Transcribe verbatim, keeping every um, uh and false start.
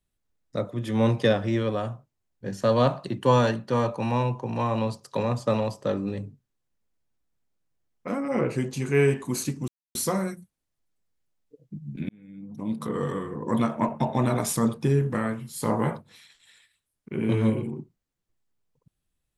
La Coupe du Monde qui arrive là. Mais ça va? Et toi, et toi, comment, comment, annonce, comment s'annonce ta journée? Ah, je dirais qu'aussi pour ça, hein. Mm, Donc, euh, on a, on, on a la santé, bah, ça va. Mhm. Euh,